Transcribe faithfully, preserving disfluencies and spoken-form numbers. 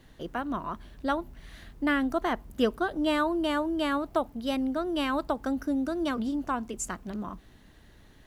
ป้าหมอแล้วนางก็แบบเดี๋ยวก็แง้วแง้วแง้วตกเย็นก็แง้วตกกลางคืนก็แง้วยิ่งตอนติดสัตว์นะหมอ